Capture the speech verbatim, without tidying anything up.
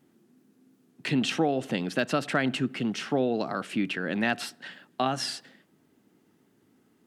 control things. That's us trying to control our future. And that's us